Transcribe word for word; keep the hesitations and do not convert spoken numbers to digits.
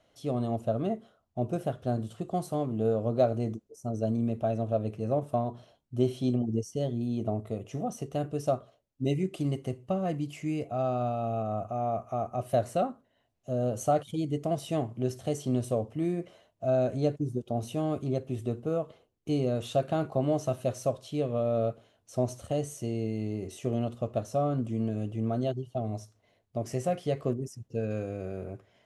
Si on est enfermé, on peut faire plein de trucs ensemble, euh, regarder des dessins animés par exemple avec les enfants, des films ou des séries. Donc, euh, tu vois, c'était un peu ça. Mais vu qu'ils n'étaient pas habitués à, à, à- à faire ça, euh, ça a créé des tensions. Le stress, il ne sort plus, euh, il y a plus de tensions, il y a plus de peur, et euh, chacun commence à faire sortir euh, son stress et, sur une autre personne d'une d'une manière différente. Donc, c'est ça qui a causé cette, euh,